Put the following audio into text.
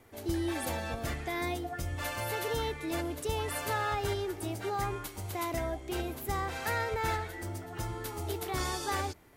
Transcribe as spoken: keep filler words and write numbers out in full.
и заботой согреть людей своим теплом. Торопится она и права.